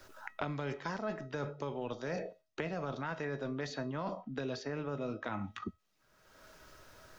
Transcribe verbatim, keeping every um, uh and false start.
Amb el càrrec de paborde, Pere Bernat era també senyor de la Selva del Camp.